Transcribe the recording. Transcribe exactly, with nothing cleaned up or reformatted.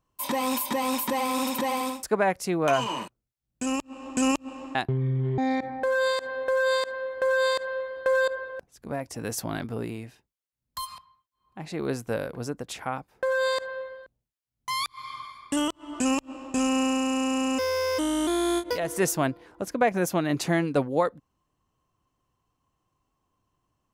Breath, breath, breath, breath. Let's go back to, uh... uh let's go back to this one, I believe. Actually, it was the... Was it the chop? Yeah, it's this one. Let's go back to this one and turn the warp...